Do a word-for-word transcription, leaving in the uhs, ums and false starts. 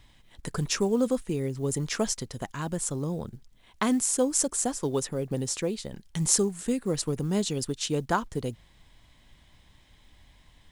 The control of affairs was entrusted to the abbess alone, and so successful was her administration, and so vigorous were the measures which she adopted